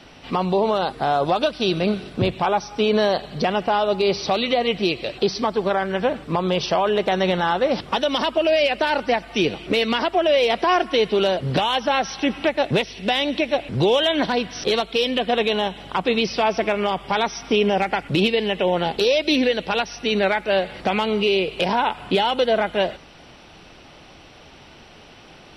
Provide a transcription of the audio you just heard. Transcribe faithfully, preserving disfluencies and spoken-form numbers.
මම බොහොම වගකීමෙන් මේ පලස්තීන ජනතාවගේ සොලිඩැරිටි එක ඉස්මතු කරන්නට මම මේ ෂෝල් එක ඇඳගෙන ආවේ. අද මහ පොළොවේ යථාර්ථයක් තියෙනවා. මේ මහ පොළොවේ යථාර්ථය තුල ගාසා ස්ට්‍රිප් එක, වෙස්ට් බැංක් එක, ගෝලන් හයිට්ස් ඒවා කේන්ද්‍ර කරගෙන අපි විශ්වාස කරනවා පලස්තීන රටක් බිහි වෙන්නට ඕන. ඒ බිහි වෙන පලස්තීන රට තමන්ගේ එහා යාබද රට